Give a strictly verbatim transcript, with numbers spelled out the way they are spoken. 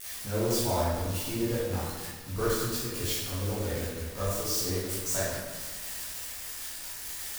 Nella was fine when he heeded it not, and burst into the kitchen a little later with breathless state of excitement.